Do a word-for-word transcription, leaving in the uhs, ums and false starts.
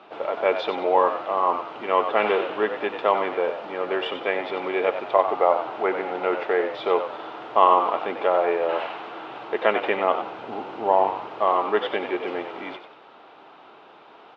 I've had some more. Um, you know, kind of Rick did tell me that, you know, there's some things, and we did have to talk about waiving the no trade. So um, I think I uh, it kind of came out wrong. Um, Rick's been good to me. He's